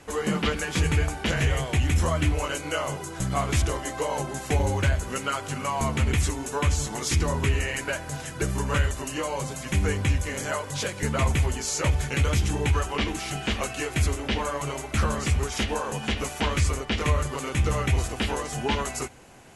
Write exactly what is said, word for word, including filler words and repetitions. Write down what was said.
You probably want to know how the story go before that vernacular and the two verses. Well, the story ain't that different from yours. If you think you can help, check it out for yourself. Industrial revolution, a gift to the world of a curse. Which world? The first or the third? When the third was the first word to